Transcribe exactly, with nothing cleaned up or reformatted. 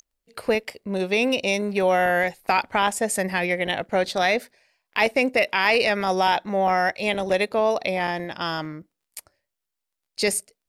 quick moving in your thought process and how you're going to approach life. I think that I am a lot more analytical and um, just